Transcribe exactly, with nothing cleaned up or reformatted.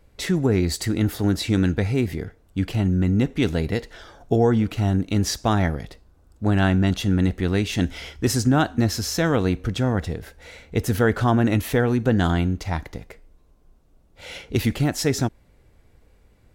two ways to influence human behavior. You can manipulate it, or you can inspire it. When I mention manipulation, this is not necessarily pejorative. It's a very common and fairly benign tactic. If you can't say something